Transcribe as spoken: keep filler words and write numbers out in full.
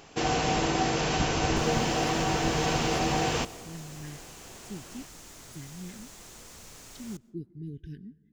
chỉ trích, dán nhãn cho một cuộc mâu thuẫn